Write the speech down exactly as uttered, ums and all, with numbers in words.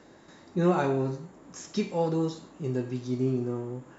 you know I will skip all those in the beginning you know